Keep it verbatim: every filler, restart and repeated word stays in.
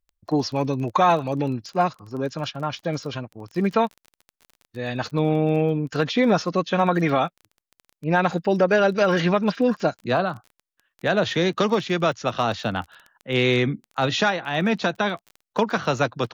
קורס מאוד מאוד מוכר, מאוד מאוד מוצלח, זה בעצם השנה ה-שתים עשרה שאנחנו רוצים איתו, ואנחנו מתרגשים לעשות עוד שנה מגניבה. הנה אנחנו פה לדבר על, על רכיבת מסלול קצת. יאללה, יאללה, ש... קודם כל שיהיה בהצלחה השנה. אבל שי, האמת שאתה כל כך חזק